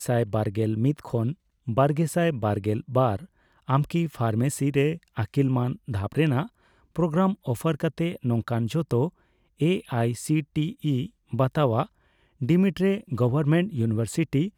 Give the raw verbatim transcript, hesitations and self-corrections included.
ᱥᱟᱭ ᱵᱟᱨᱜᱮᱞ ᱢᱤᱛ ᱠᱷᱚᱱ ᱵᱟᱨᱜᱮᱥᱟᱭ ᱵᱟᱨᱜᱮᱞ ᱵᱟᱨ ᱟᱢᱠᱤ ᱯᱷᱟᱨᱢᱮᱥᱤ ᱨᱮ ᱟᱹᱠᱤᱞ ᱢᱟᱱ ᱫᱷᱟᱯ ᱨᱮᱱᱟᱜ ᱯᱨᱳᱜᱨᱟᱢ ᱚᱯᱷᱟᱨ ᱠᱟᱛᱮ ᱱᱚᱝᱠᱟᱱ ᱡᱷᱚᱛᱚ ᱮ ᱟᱭ ᱥᱤ ᱴᱤ ᱤ ᱵᱟᱛᱟᱣᱟᱜ ᱰᱤᱢᱰ ᱜᱚᱣᱚᱨᱢᱮᱱᱴ ᱤᱭᱩᱱᱤᱣᱮᱨᱥᱤᱴᱤ